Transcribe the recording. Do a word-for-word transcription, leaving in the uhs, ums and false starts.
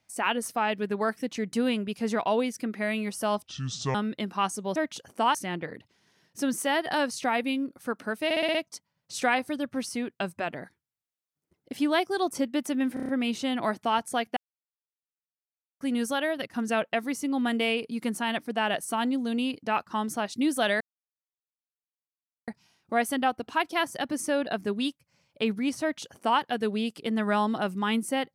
satisfied with the work that you're doing because you're always comparing yourself to some impossible search thought standard. So instead of striving for perfect, strive for the pursuit of better. If you like little tidbits of information or thoughts like that, weekly newsletter that comes out every single Monday, you can sign up for that at sonyalooney.com slash newsletter, where I send out the podcast episode of the week, a research thought of the week in the realm of mindset